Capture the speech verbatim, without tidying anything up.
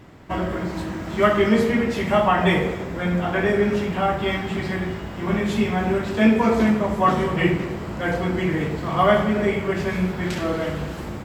Your chemistry with Shikha Pandey, when other day when Shikha came, she said even if she evaluates ten percent of what you did, that will be great. So how has been the equation with her?